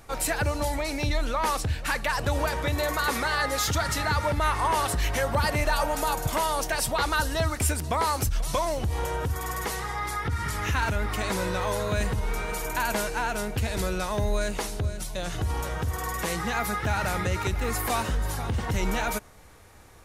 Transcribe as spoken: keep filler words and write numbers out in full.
Tattle no rain in your lungs. I got the weapon in my mind and stretch it out with my arms and write it out with my palms. That's why my lyrics is bombs. Boom. I done came a long way. I done, I done came a long way. Yeah. They never thought I'd make it this far. They never.